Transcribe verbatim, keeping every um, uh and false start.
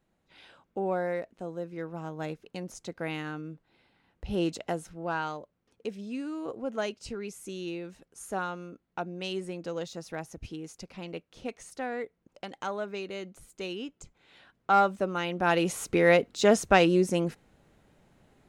or the Live Your Raw Life Instagram page as well. If you would like to receive some amazing, delicious recipes to kind of kickstart an elevated state of the mind, body, spirit just by using